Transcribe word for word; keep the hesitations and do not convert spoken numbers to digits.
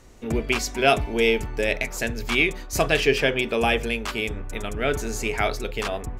would be split up with the Xsens view. Sometimes she'll show me the live link in, in on Roads to see how it's looking on